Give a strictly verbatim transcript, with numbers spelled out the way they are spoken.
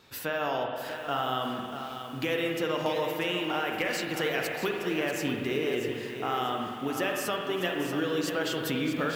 fell, um, get into the Hall of Fame, I guess you could say as quickly as he did. Um, was that something that was really special to you personally?